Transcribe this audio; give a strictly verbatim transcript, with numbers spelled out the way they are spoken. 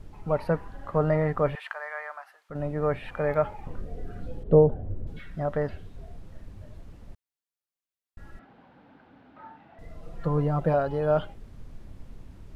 WhatsApp खोलने की कोशिश करेगा या मैसेज पढ़ने की कोशिश करेगा। तो यहाँ पे तो यहाँ पे आ जाएगा